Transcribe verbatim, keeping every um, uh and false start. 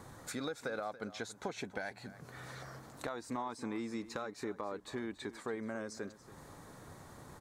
If you lift that up and just push it back, it goes nice and easy. It takes you about two to three minutes. And